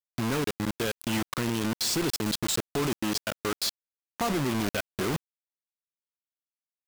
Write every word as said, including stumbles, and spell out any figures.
noting that the Ukrainian citizens who supported these efforts probably knew that too.